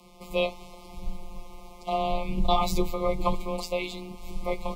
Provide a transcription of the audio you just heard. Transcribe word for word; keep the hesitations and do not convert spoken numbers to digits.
Fair. Um, I still feel very comfortable on stage and very comfortable.